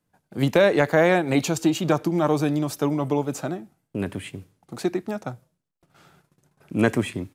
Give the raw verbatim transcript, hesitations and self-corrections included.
Víte, jaké je nejčastější datum narození nositelů Nobelovy ceny? Netuším. Tak si tipněte. Netuším.